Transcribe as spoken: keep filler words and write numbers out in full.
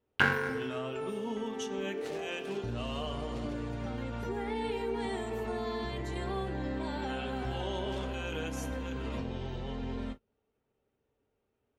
La luce che tu dai, I pray we'll find your love. Nel cuore resterò.